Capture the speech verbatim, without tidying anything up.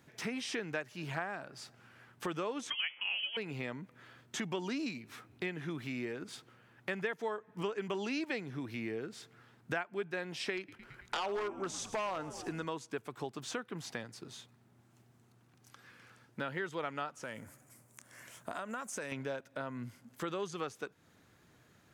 expectation that he has for those who are following him to believe in who he is, and therefore in believing who he is, that would then shape our response in the most difficult of circumstances. Now, here's what I'm not saying. I'm not saying that um, for those of us that